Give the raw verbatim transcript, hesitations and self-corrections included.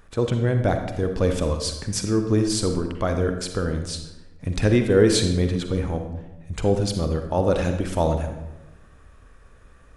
Tilton ran back to their playfellows, considerably sobered by their experience, and Teddy very soon made his way home and told his mother all that had befallen him.